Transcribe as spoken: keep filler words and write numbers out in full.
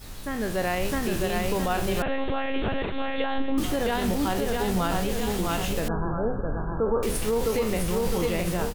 نظر آئے نظر آئے کو مارنے مخالف کو مارنے کی کوشش کر رہا ہے تو وہ اسٹروک سے محروم ہو جائے گا۔